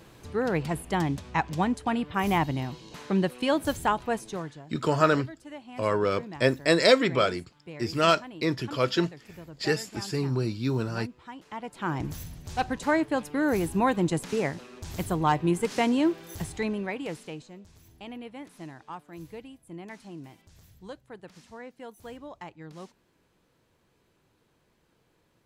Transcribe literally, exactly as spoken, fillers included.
Brewery has done at one twenty Pine Avenue. From the fields of Southwest Georgia, you Kohanim are, uh, and, and everybody is not into kachim, just the same way you and I. One pint at a time. But Pretoria Fields Brewery is more than just beer. It's a live music venue, a streaming radio station, and an event center offering good eats and entertainment. Look for the Pretoria Fields label at your local.